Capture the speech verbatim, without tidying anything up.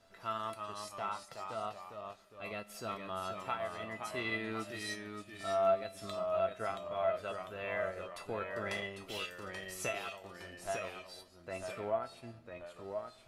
comp, just stock stuff. I got some uh, tire inner tubes. Uh, I got some uh, drop bars up there, a torque wrench, saddles and pedals. Thanks for watching. Thanks for watching.